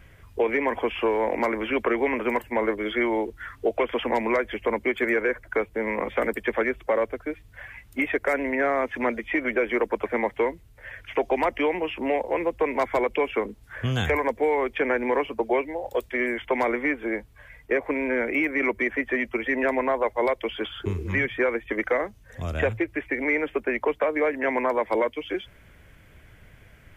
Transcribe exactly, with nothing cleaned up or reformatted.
ο δήμαρχος ο Μαλεβιζίου, ο προηγούμενος δήμαρχος του Μαλεβιζίου, ο Κώστας ο Μαμουλάκης, τον οποίο και διαδέχτηκα στην, σαν επικεφαλής της παράταξης, είχε κάνει μια σημαντική δουλειά γύρω από το θέμα αυτό. Στο κομμάτι όμως μόνο των αφαλατώσεων, ναι. θέλω να πω και να ενημερώσω τον κόσμο ότι στο Μαλεβίζι έχουν ήδη υλοποιηθεί και λειτουργεί μια μονάδα αφαλάτωσης mm-hmm. δύο χιλιάδες κυβικά. Ωραία. Και αυτή τη στιγμή είναι στο τελικό στάδιο άλλη μια μονάδα αφαλάτωσης.